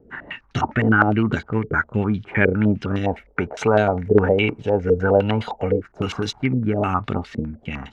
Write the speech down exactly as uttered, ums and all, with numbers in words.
tapenádu, takový, takový černý, to je v pixle a v druhé je ze zelených oliv. Co se s tím dělá, prosím tě?